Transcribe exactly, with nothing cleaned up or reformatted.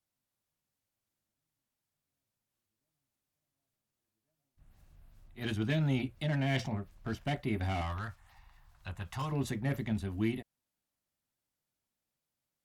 It is within the international perspective, however, that the total significance of wheat